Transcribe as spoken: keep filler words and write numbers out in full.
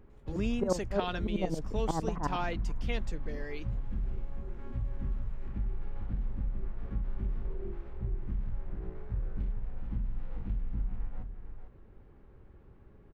Orleans' economy is closely tied to Canterbury.